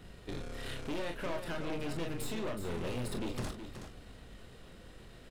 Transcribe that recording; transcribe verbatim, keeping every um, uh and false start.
The aircraft handling is never too unruly as to be